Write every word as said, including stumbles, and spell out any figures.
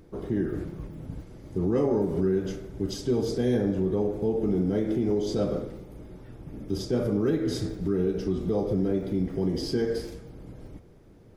Here, the railroad bridge, which still stands, was opened in nineteen oh seven. The Stephen Riggs Bridge was built in nineteen twenty-six.